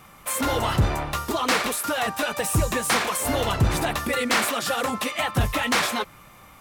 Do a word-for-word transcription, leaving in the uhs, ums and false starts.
Снова планы пустая трата сил без запасного. Ждать перемен сложа руки — это, конечно,